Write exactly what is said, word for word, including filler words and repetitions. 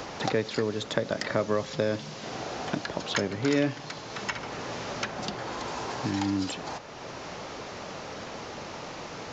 to go through, we'll just take that cover off there. That pops over here, and